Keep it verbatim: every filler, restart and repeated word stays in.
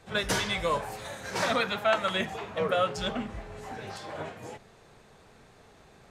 Played mini golf with the family in Belgium.